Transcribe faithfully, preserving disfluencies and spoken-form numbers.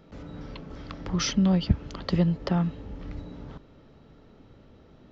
пушной от винта.